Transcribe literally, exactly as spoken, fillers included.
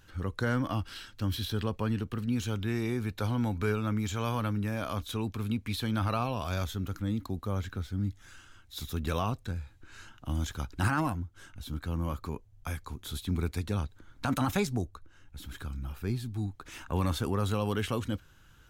rokem a tam si sedla paní do první řady, vytáhla mobil, namířila ho na mě a celou první píseň nahrála a já jsem tak na ní koukal a říkal jsem jí, co to děláte? A ona říkala, nahrávám. A jsem říkal, no jako, a jako, co s tím budete dělat? Tam to na Facebook. Já jsem říkal, na Facebook? A ona se urazila, odešla, už ne...